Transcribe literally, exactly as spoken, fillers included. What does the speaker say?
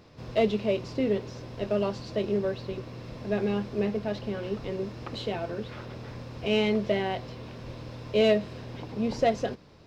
educate students at Valdosta State University about McIntosh County and the shouters, and that if you say something